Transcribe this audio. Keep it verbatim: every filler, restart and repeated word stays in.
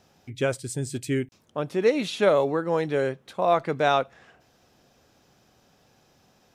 Justice Institute. On today's show, we're going to talk about